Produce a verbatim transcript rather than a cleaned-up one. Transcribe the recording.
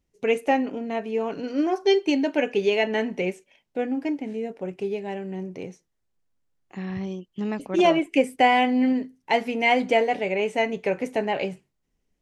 Prestan un avión, no no entiendo, pero que llegan antes, pero nunca he entendido por qué llegaron antes. Ay, no me Es que ya acuerdo. ves que están, al final ya le regresan y creo que están a es